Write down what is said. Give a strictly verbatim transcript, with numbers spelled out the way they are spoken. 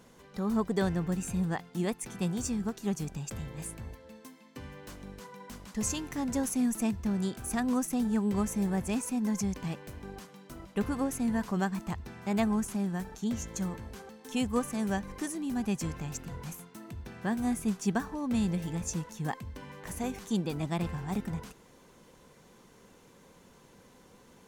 東北道上り線は岩槻でにじゅうごキロ渋滞しています。都心環状線を先頭にさん号線よん号線は全線の渋滞、ろく号線は駒形、なな号線は錦糸町、きゅう号線は福住まで渋滞しています。湾岸線千葉方面への東行きは葛西付近で流れが悪くなっています。